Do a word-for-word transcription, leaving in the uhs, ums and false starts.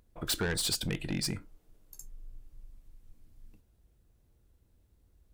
experience just to make it easy.